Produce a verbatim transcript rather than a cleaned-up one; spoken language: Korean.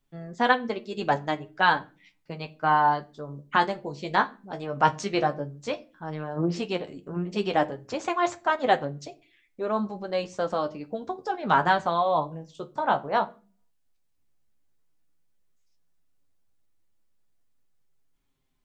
음, 사람들끼리 만나니까 그러니까 좀 가는 곳이나 아니면 맛집이라든지 아니면 음식이 음식이라든지 생활 습관이라든지 이런 부분에 있어서 되게 공통점이 많아서 그래서 좋더라고요.